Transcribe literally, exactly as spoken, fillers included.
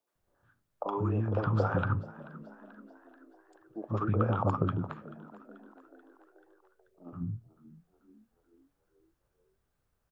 قوية الفعل وقريبة إلى قلبك.